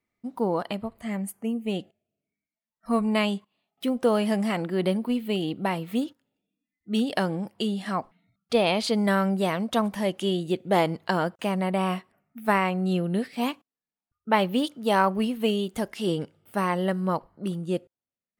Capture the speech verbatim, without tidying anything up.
của Epoch Times tiếng Việt. Hôm nay, chúng tôi hân hạnh gửi đến quý vị bài viết Bí ẩn y học, trẻ sinh non giảm trong thời kỳ dịch bệnh ở Canada và nhiều nước khác. Bài viết do Quý Vi thực hiện và Lâm Mộc biên dịch.